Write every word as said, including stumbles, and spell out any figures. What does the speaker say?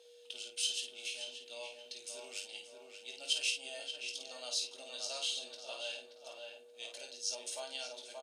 którzy przyczynili się do tych wyróżnień. Jednocześnie jest to dla nas ogromny zaszczyt, ale kredyt zaufania, którego